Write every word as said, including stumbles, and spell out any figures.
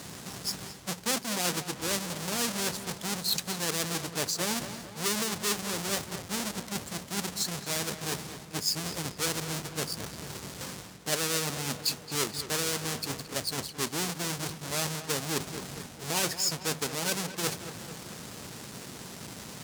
Quanto mais equidérmicos, mais nosso futuro se fundará na educação, e eu não vejo melhor futuro do que o futuro que se encara que se impera na educação. Paralelamente, paralelamente à educação superior, vem disciplinar no planeta, mais que cinquentenário,